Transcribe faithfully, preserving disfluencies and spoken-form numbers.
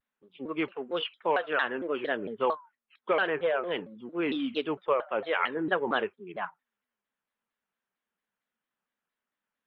중국이 보고 싶어 하지 않은 것이라면서 국가간의 대항은 누구의 이익에도 부합하지 않는다고 말했습니다.